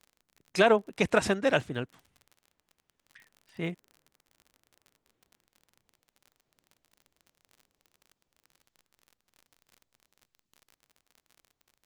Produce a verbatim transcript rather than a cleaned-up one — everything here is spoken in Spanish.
claro, que es trascender al final. Sí,